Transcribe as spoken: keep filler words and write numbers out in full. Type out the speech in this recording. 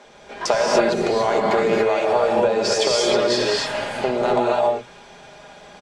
So I had these bright green like home-based trousers from them on.